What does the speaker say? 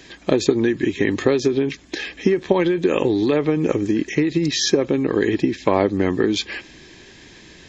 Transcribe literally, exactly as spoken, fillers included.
Uh, suddenly became president. He appointed eleven of the eighty-seven or eighty-five members